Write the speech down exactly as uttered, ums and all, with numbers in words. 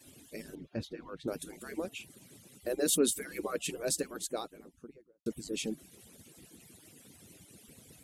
and S D Works not doing very much. And this was very much, you know, S D Works got in a pretty aggressive position.